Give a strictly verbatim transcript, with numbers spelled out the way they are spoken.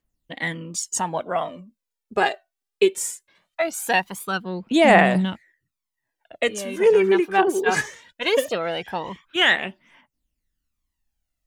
and somewhat wrong, but it's very surface level. Yeah, not, it's yeah, really really cool. Stuff, but it's still really cool. Yeah.